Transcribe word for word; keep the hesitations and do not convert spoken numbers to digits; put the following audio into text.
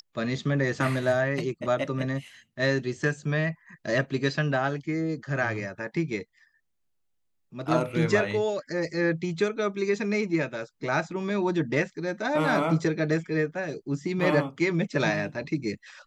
Punishment ऐसा मिला है, एक बार तो मैंने रिसेस में एप्लीकेशन डाल के घर आ हम्म। गया था, ठीक है। मतलब अरे टीचर को भाई। टीचर को एप्लीकेशन नहीं दिया था, क्लासरूम में वो जो डेस्क रहता है ना, हाँ टीचर का डेस्क रहता है, उसी में रख हाँ। के मैं चलाया हम्म। था, ठीक है।